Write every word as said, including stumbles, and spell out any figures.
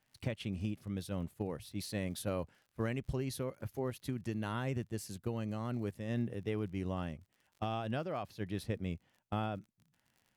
catching heat from his own force. He's saying, so for any police or force to deny that this is going on within, they would be lying. Uh, another officer just hit me. Uh,